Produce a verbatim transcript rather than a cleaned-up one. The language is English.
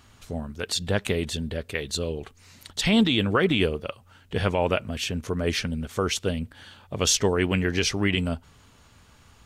form that's decades and decades old. It's handy in radio, though, to have all that much information in the first thing of a story when you're just reading a